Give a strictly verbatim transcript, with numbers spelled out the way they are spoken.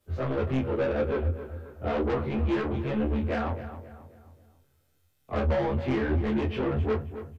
Some of the people that have been uh, working here week in and week out, our volunteers, maybe a children's work